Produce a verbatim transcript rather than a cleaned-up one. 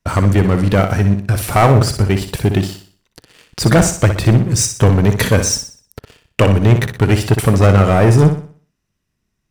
haben wir mal wieder einen Erfahrungsbericht für dich. Zu Gast bei Tim ist Dominik Kress. Dominik berichtet von seiner Reise